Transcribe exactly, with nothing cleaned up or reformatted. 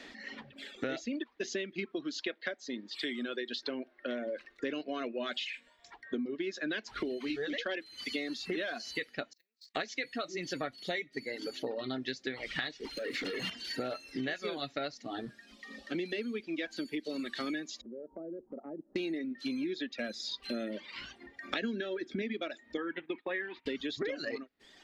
The, they seem to be the same people who skip cutscenes too. You know, they just don't uh, they don't want to watch the movies, and that's cool. We really? we try to make the games. People yeah, skip cutscenes. I skip cutscenes if I've played the game before, and I'm just doing a casual playthrough, but never on my first time. I mean, maybe we can get some people in the comments to verify this, but I've seen in, in user tests, uh, I don't know, it's maybe about a third of the players, they just really? don't want to